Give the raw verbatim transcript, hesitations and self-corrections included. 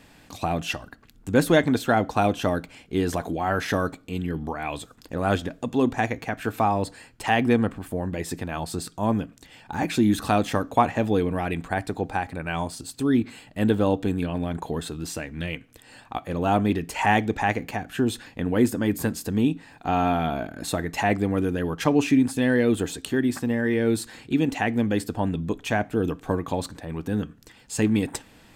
CloudShark. The best way I can describe CloudShark is like Wireshark in your browser. It allows you to upload packet capture files, tag them, and perform basic analysis on them. I actually use CloudShark quite heavily when writing Practical Packet Analysis three and developing the online course of the same name. Uh, it allowed me to tag the packet captures in ways that made sense to me, uh, so I could tag them whether they were troubleshooting scenarios or security scenarios, even tag them based upon the book chapter or the protocols contained within them. Saved me a